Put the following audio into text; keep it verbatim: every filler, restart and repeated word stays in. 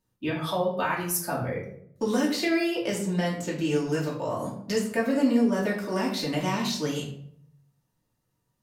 Your whole body's covered. Luxury is meant to be livable. Discover the new leather collection at Ashley.